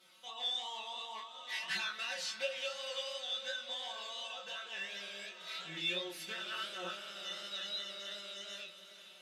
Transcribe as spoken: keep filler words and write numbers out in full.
همش به یاد مادره میافتم